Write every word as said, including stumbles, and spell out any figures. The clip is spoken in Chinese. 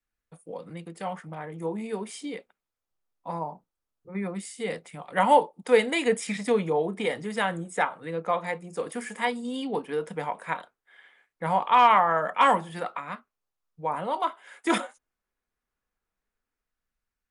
火的那个叫什么来着？鱿鱼游戏。哦，鱿鱼游戏也挺好。然后对，那个其实就有点就像你讲的那个高开低走，就是它一我觉得特别好看，然后二二我就觉得，啊？完了吗？就